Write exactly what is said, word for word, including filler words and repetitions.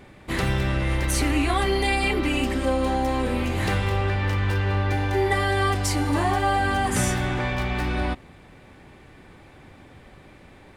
To your name be glory, not to us.